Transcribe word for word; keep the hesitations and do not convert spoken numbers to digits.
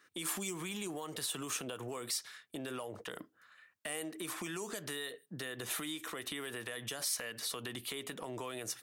if we really want a solution that works in the long term. And if we look at the, the, the three criteria that I just said, so dedicated, ongoing, and